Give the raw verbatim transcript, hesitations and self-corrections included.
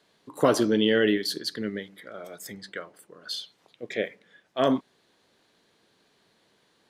quasi-linearity is, is going to make uh, things go for us. Okay. Um,